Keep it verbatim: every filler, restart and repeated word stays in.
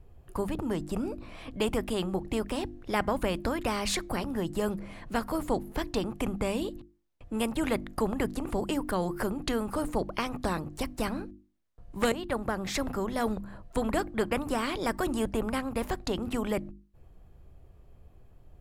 covid mười chín để thực hiện mục tiêu kép là bảo vệ tối đa sức khỏe người dân và khôi phục phát triển kinh tế. Ngành du lịch cũng được chính phủ yêu cầu khẩn trương khôi phục an toàn chắc chắn. Với đồng bằng sông Cửu Long, vùng đất được đánh giá là có nhiều tiềm năng để phát triển du lịch.